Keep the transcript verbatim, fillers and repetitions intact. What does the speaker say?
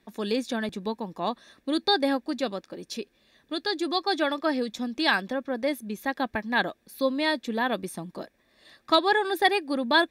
Police जड़े युवक मृतदेह को जबत करिछि। मृत युवक जनक हेउछंती आंध्र प्रदेश विशाखापाटनार सोम्या चुला रविशंकर। खबर अनुसार गुरुवार